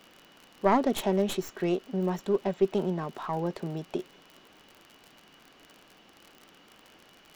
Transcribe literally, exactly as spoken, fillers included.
While the challenge is great, we must do everything in our power to meet it.